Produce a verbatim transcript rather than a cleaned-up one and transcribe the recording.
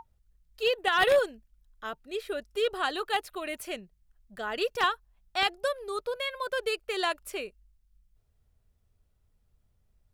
কি দারুণ! আপনি সত্যিই ভালো কাজ করেছেন। গাড়িটা একদম নতুনের মতো দেখতে লাগছে!